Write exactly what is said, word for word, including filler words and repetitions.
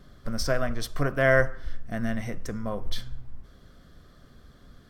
in the site link, just put it there and then hit demote.